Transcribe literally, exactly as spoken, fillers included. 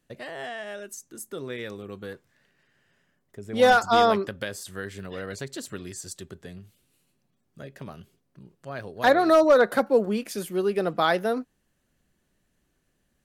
like, eh, let's let's delay a little bit because they yeah, want it to be um, like the best version or whatever. It's like, just release the stupid thing. Like, come on, why? why I don't know what a couple of weeks is really gonna buy them.